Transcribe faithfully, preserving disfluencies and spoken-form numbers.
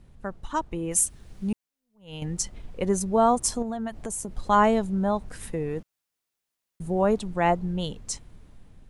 For puppies newly weaned, it is well to limit the supply of milk food, avoid red meat.